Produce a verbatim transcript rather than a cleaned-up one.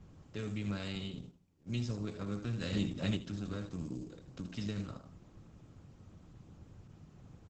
that will be my means of weapons that I need, I need to survive to to kill them lah.